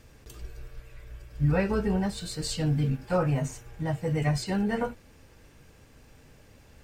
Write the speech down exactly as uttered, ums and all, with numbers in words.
Luego de una sucesión de victorias, la Federación derrotó